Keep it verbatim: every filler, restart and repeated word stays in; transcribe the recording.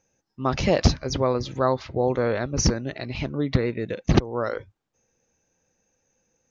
Marquette, as well as Ralph Waldo Emerson and Henry David Thoreau.